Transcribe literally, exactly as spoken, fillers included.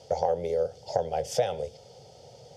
to harm me or harm my family.